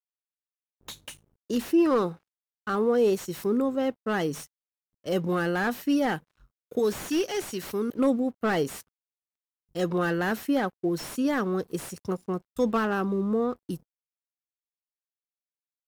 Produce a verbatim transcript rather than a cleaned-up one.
ìfihàn àwọn èsì fún Nobel Prize ẹ̀bùn àlàáfíà kò sí èsì fún Nobel Prize ẹ̀bùn àlàáfíà kò sí àwọn èsì kankan tó báramu mọ́ ìtàn